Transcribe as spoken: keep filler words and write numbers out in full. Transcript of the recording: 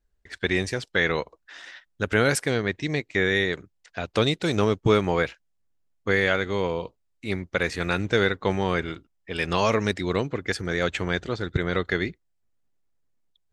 experiencias, pero la primera vez que me metí me quedé atónito y no me pude mover. Fue algo impresionante ver cómo el, el enorme tiburón, porque se medía ocho metros, el primero que vi,